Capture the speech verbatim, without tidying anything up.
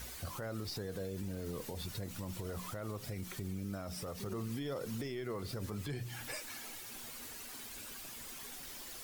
jag själv ser dig nu och så tänker man på jag själv och tänker kring min näsa. För då, det är ju då till exempel du